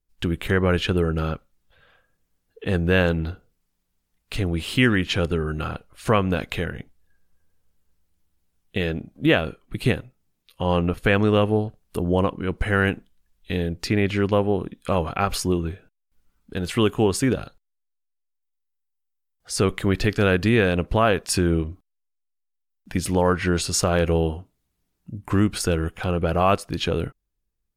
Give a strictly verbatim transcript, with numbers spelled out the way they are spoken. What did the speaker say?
Do we care about each other or not? And then, can we hear each other or not from that caring? And yeah, we can. On a family level, the one you know, parent and teenager level, oh, absolutely. And it's really cool to see that. So can we take that idea and apply it to these larger societal groups that are kind of at odds with each other?